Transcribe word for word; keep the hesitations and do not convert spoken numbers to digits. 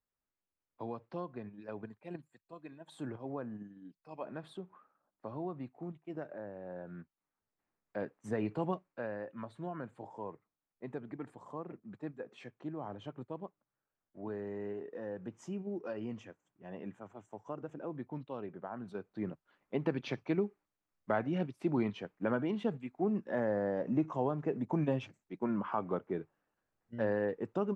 هو الطاجن، لو بنتكلم في الطاجن نفسه اللي هو الطبق نفسه، فهو بيكون كده آم، آه، زي طبق آه، مصنوع من الفخار. انت بتجيب الفخار، بتبدأ تشكله على شكل طبق، وبتسيبه ينشف. يعني الف- الفخار ده في الاول بيكون طري، بيبقى عامل زي الطينه. انت بتشكله، بعديها بتسيبه ينشف. لما بينشف بيكون آه ليه قوام كده، بيكون ناشف، بيكون محجر كده. مم. آه الطاجن